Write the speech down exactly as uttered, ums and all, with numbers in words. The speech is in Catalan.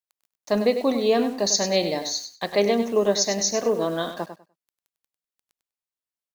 També collíem cassanelles, aquella inflorescència rodona que